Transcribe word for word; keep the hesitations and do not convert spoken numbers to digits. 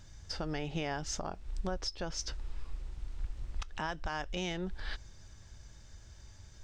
for me here. So let's just add that in.